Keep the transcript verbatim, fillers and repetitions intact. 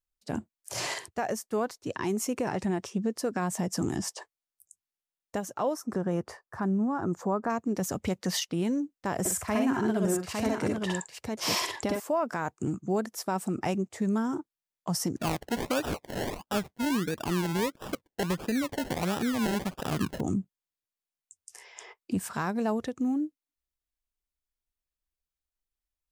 da es dort die einzige Alternative zur Gasheizung ist. Das Außengerät kann nur im Vorgarten des Objektes stehen, da es, es keine, keine, andere, Möglichkeit keine andere Möglichkeit gibt. Der Vorgarten wurde zwar vom Eigentümer aus dem Erdgeschoss als Bühnenbild angelegt, er befindet sich aber im Gemeinschaftseigentum. Die Frage lautet nun,